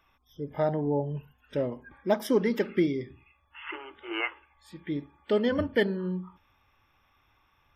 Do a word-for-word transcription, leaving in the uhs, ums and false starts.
สุภานุวงศ์เจ้าหลักสูตรนี้จักปีสี่ปีสี่ปีตัวนี้มันเป็น